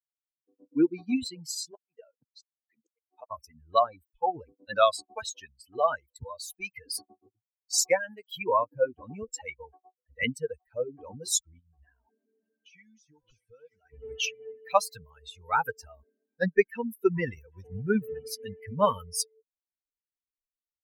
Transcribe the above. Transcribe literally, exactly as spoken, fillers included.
We'll be using Slido so you can take part in live polling and ask questions live to our speakers. Scan the Q R code on your table and enter the code on the screen now. Choose your preferred language, customize your avatar, and become familiar with movements and commands